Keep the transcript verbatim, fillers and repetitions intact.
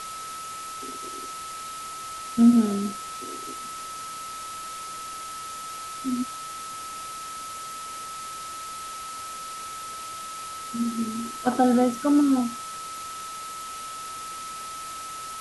Ujú. Mm. Ujú. O tal vez como